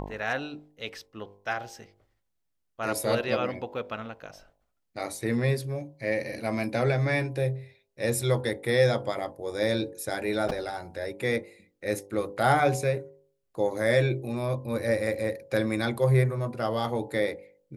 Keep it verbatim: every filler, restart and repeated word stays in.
literal explotarse para poder llevar un poco de pan a la casa. Así mismo, eh, lamentablemente es lo que queda para poder salir adelante. Hay que explotarse, coger uno, eh, eh, eh, terminar cogiendo unos trabajos que